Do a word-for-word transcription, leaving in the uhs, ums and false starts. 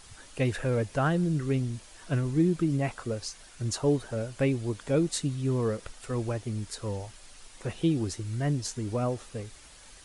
gave her a diamond ring and a ruby necklace and told her they would go to Europe for a wedding tour, for he was immensely wealthy.